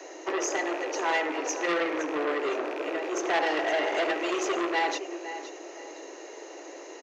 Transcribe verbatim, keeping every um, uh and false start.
percent of the time it's very rewarding. You know, he's got a, a, an amazing imagination.